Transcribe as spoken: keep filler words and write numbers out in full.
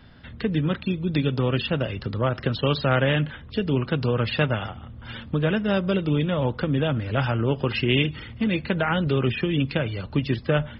kadib markii guddiga doorashada ay toddobaadkan soo saareen jadwalka doorashada. magaalada Beledweyne oo ka mid ah meelaha loo qorsheeyay inay ka dhacaan doorashooyinka ayaa ku jirta